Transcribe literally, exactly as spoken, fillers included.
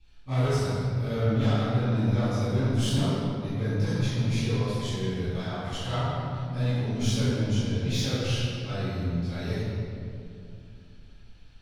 Maar dat, ehm, ja, ik ben inderdaad eh, ben snel. Ik ben technisch commercieel adviseur eh, bij A P S K en ik ondersteun onze resellers bij hun trajecten.